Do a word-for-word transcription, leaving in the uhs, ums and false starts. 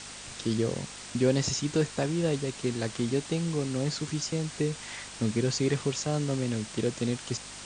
que yo, yo necesito esta vida ya que la que yo tengo no es suficiente, no quiero seguir esforzándome, no quiero tener que